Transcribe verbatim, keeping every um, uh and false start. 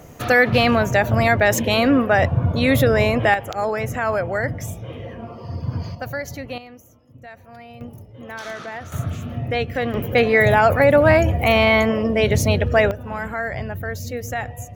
Third game was definitely our best game, but usually that's always how it works. The first two games, definitely not our best. They couldn't figure it out right away, and they just need to play with more heart in the first two sets.